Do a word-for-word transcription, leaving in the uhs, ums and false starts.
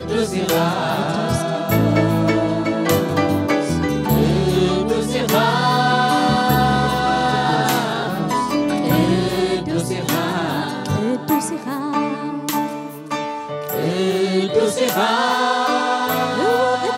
ቅዱስ ይላል ቅዱስ ይላል ቅዱስ ይላል ቅዱስ ይላል ቅዱስ ይላል